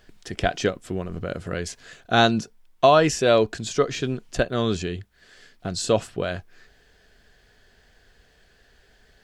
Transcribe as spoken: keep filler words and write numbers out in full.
to catch up, for want of a better phrase. And I sell construction technology and software